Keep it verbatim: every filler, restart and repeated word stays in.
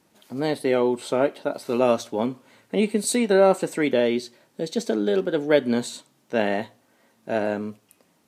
And there's the old site, that's the last one. And you can see that after three days there's just a little bit of redness there. Um,